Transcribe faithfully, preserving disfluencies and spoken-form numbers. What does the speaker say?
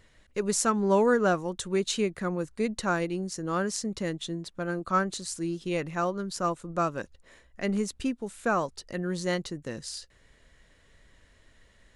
It was some lower level to which he had come with good tidings and honest intentions, but unconsciously he had held himself above it, and his people felt and resented this.